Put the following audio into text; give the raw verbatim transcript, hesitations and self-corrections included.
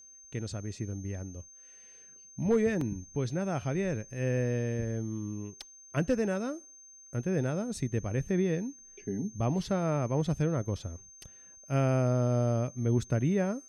que nos habéis ido enviando. Muy bien, pues nada, Javier. Eh, antes de nada, antes de nada, si te parece bien, sí. vamos a, vamos a hacer una cosa. Uh, me gustaría